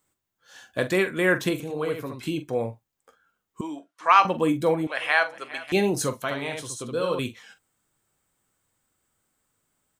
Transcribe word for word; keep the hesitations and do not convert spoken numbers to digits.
That they, they're taking away from people who probably don't even have the beginnings of financial stability